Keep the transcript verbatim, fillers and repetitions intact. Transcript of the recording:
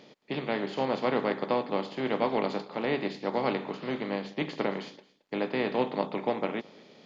Film räägib Soomes varjupaika taotlevast Süüria pagulasest Khaledist ja kohalikust müügimehest Wikströmist, kelle teed ootamatult kombel ristuvad.